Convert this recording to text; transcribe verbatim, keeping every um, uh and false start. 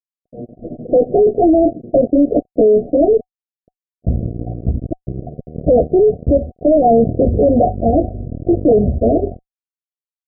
So thanks so much for these equations. So since the square is in the x equation,